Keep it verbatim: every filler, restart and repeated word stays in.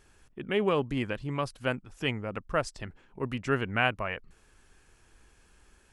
It may well be that he must vent the thing that oppressed him, or be driven mad by it.